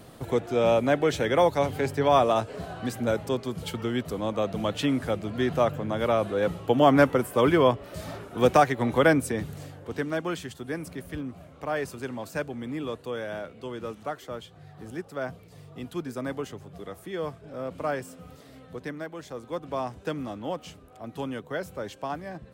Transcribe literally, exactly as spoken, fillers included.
Kot uh, najboljša igralka festivala, mislim, da je to tudi čudovito, no, da domačinka dobi tako nagrado. Je po mojem nepredstavljivo v taki konkurenci. Potem najboljši študentski film Prize oziroma Vse bo minilo, to je Dovydas Drakšas iz Litve in tudi za najboljšo fotografijo uh, Prize. Potem najboljša zgodba Temna noč, Antonio Cuesta iz Španije.